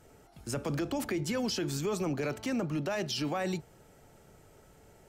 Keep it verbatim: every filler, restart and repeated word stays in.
За подготовкой девушек в звездном городке наблюдает живая легенда.